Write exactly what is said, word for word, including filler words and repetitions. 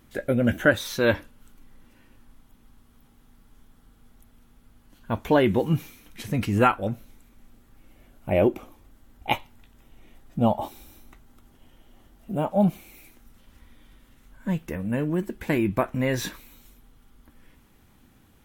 I'm going to press uh, our play button, which I think is that one. I hope. Eh, not that one. I don't know where the play button is.